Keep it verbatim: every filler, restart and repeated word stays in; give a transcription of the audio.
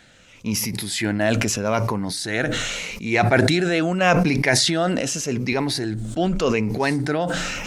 institucional que se daba a conocer, y a partir de una aplicación, ese es el, digamos, el punto de encuentro,